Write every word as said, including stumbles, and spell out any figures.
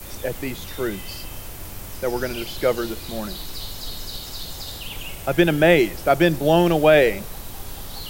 at these truths that we're going to discover this morning. I've been amazed. I've been blown away